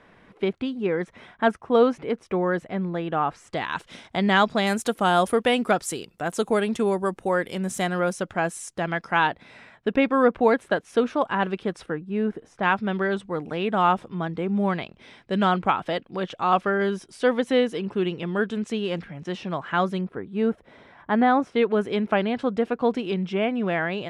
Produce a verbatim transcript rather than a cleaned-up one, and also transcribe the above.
fifty years, has closed its doors and laid off staff, and now plans to file for bankruptcy. That's according to a report in the Santa Rosa Press-Democrat. The paper reports that social advocates for youth staff members were laid off Monday morning. The nonprofit, which offers services including emergency and transitional housing for youth, announced it was in financial difficulty in January